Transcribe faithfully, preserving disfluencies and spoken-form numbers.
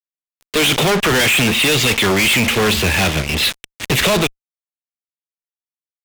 There's a chord progression that feels like you're reaching towards the heavens. It's called the